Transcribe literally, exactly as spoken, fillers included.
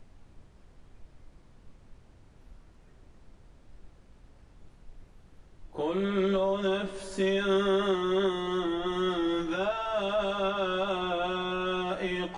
كل نفس ذائقة